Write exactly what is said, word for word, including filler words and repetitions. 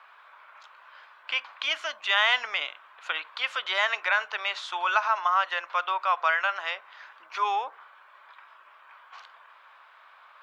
कि किस जैन में सॉरी किस जैन ग्रंथ में सोलह महाजनपदों का वर्णन है जो